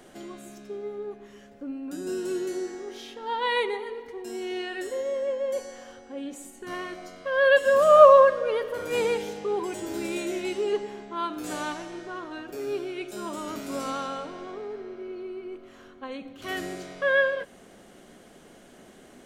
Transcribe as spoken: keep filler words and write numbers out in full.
Still, the moon was shining clearly. I sat alone with recht good will among the rigs of brandy. I can't